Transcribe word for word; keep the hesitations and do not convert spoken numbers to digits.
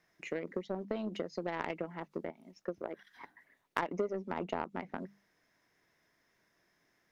drink or something just so that I don't have to dance, because like I, this is my job, my function.